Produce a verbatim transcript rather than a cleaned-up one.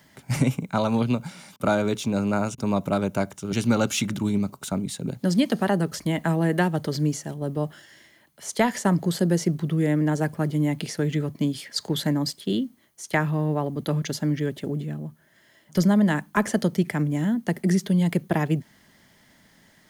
Ale možno práve väčšina z nás to má práve takto, že sme lepší k druhým ako k sami sebe. No znie to paradoxne, ale dáva to zmysel, lebo vzťah sám ku sebe si budujem na základe nejakých svojich životných skúseností, vzťahov alebo toho, čo sa mi v živote udialo. To znamená, ak sa to týka mňa, tak existujú nejaké pravidlá.